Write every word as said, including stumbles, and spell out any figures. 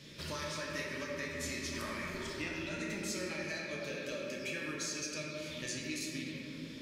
Flashlight, they can look, they can see it's dry. Yeah, another concern I have with the, the, the Purebird system is it used to be